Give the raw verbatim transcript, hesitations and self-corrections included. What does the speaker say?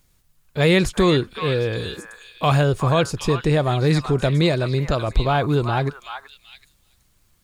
reelt stod øh, og havde forholdt sig til, at det her var en risiko, der mere eller mindre var på vej ud af markedet?